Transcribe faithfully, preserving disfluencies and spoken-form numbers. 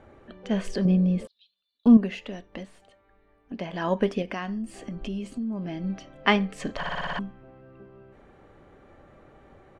dass du in den nächsten ungestört bist und erlaube dir ganz in diesen Moment einzutauchen.